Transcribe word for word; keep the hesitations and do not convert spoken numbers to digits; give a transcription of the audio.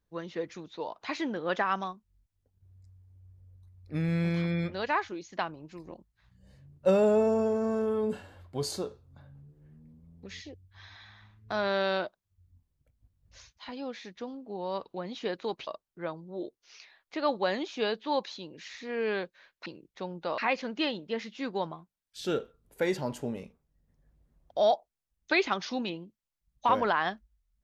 文学著作，它是哪吒吗？嗯，哪吒属于四大名著中。嗯，不是。不是。呃，他又是中国文学作品人物。这个文学作品是品中的拍成电影电视剧过吗？是非常出名。哦，非常出名。花木兰。